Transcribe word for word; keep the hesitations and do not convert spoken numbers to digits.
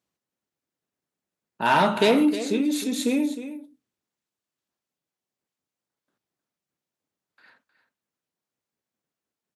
Ah, ok, sí, sí, sí.